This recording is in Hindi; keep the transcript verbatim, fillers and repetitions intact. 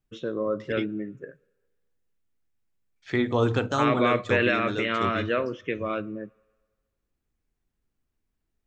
से बहुत जल्द ठीक, मिलते हैं। फिर कॉल करता हूँ, आप मतलब आप जो पहले भी, आप मतलब जो यहाँ आ भी। जाओ, उसके बाद मैं